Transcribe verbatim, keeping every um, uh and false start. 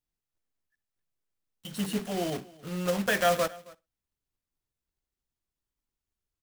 E que, tipo, não pegava